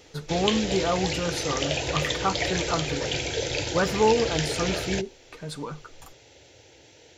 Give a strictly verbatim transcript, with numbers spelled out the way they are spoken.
was born the elder son of Captain Anthony Wetherall and Sophie Keswick.